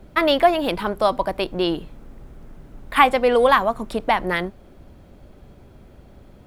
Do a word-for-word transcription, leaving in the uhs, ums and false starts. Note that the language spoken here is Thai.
อันนี้ก็ยังเห็นทำตัวปกติดีใครจะไปรู้ล่ะว่าเขาคิดแบบนั้น